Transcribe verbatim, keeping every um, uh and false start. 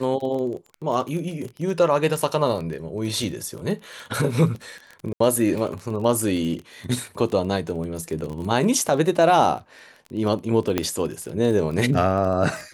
あの、まあ、ゆゆ言うたら揚げた魚なんで、まあ、美味しいですよね。あのまずい、ま、そのまずいことはないと思いますけど、毎日食べてたら、今、芋取りしそうですよね、でもね。ああ、